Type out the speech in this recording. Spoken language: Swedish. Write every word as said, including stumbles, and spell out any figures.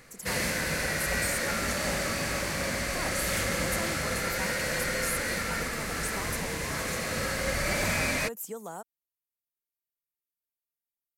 to tell you you'll love.